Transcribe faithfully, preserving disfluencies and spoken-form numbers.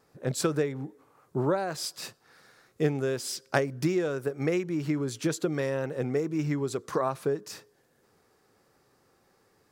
And so they rest in this idea that maybe he was just a man and maybe he was a prophet.